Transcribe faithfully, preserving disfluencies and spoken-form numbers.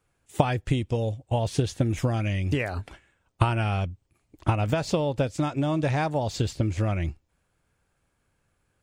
five people, all systems running. Yeah. On a on a vessel that's not known to have all systems running.